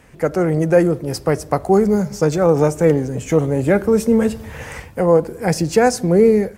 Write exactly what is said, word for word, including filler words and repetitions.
которые не дают мне спать спокойно. Сначала заставили, значит, черное зеркало снимать, вот, а сейчас мы